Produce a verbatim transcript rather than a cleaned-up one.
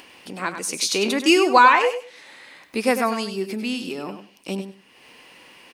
can have this exchange with you. Why? Because only you can be you, and